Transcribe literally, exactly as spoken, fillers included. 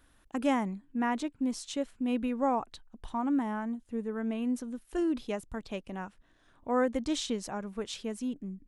Again, magic mischief may be wrought upon a man through the remains of the food he has partaken of, or the dishes out of which he has eaten.